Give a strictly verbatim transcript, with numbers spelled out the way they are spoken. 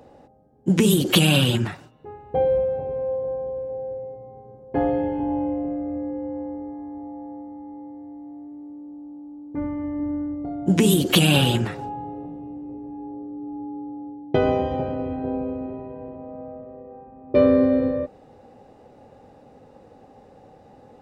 Be game. Be game.